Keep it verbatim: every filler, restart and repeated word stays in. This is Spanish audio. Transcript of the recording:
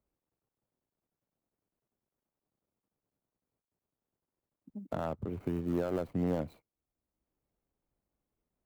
Ah, preferiría las mías.